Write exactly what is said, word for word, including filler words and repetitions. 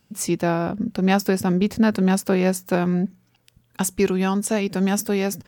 To miasto jest ambitne, to miasto jest aspirujące i to miasto jest